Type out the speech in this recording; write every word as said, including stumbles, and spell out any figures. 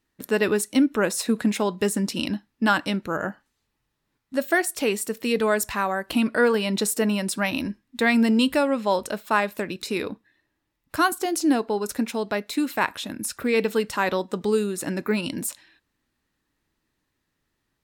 that it was Empress who controlled Byzantine, not emperor. The first taste of Theodore's power came early in Justinian's reign, during the Nika Revolt of five thirty-two. Constantinople was controlled by two factions, creatively titled the Blues and the Greens.